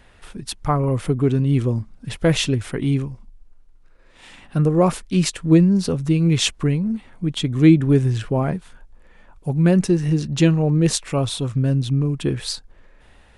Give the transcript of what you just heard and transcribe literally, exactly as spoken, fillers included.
its power for good and evil, especially for evil. And the rough east winds of the English spring, which agreed with his wife, augmented his general mistrust of men's motives,